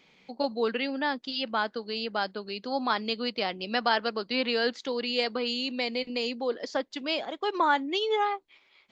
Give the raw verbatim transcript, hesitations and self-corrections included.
को बोल रही हूँ ना कि ये बात हो गई, ये बात हो गई, तो वो मानने को ही तैयार नहीं है। मैं बार बार बोलती हूँ ये रियल स्टोरी है भाई, मैंने नहीं बोला सच में, अरे कोई मान नहीं रहा है।